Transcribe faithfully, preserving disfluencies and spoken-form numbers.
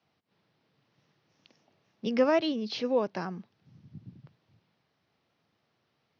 Не говори ничего там.